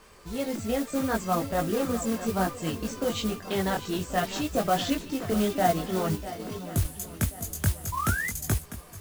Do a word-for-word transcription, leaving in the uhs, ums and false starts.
Еры Свенсон назвал проблемы с мотивацией. Источник энархии. Сообщить об ошибке. Комментарий ноль.